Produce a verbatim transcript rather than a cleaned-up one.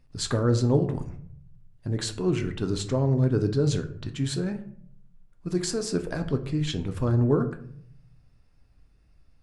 The scar is an old one. An exposure to the strong light of the desert, did you say? With excessive application to fine work?